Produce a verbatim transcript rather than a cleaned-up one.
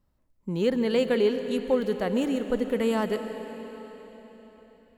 நீர்நிலைகளில் இப்பொழுது தண்ணீர் இருப்பது கிடையாது.